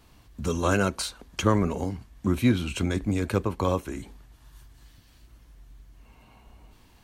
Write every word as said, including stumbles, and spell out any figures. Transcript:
The Linux terminal refuses to make me a cup of coffee.